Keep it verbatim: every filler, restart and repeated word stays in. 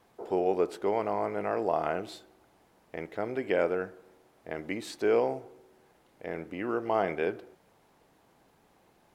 pull that's going on in our lives and come together and be still and be reminded